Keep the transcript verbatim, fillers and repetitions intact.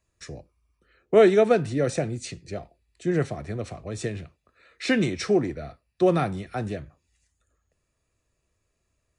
说，我有一个问题要向你请教，军事法庭的法官先生，是你处理的多纳尼案件吗？